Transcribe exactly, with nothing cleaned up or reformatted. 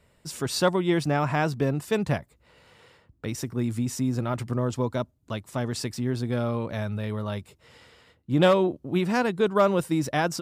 for several years now has been fintech. Basically, V Cs and entrepreneurs woke up like five or six years ago and they were like, you know, we've had a good run with these ad